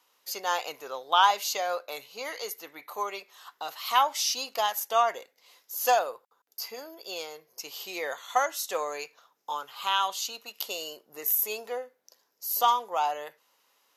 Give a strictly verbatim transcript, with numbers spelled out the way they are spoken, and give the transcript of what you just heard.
tonight and do the live show, and here is the recording of how she got started. So tune in to hear her story on how she became the singer, songwriter,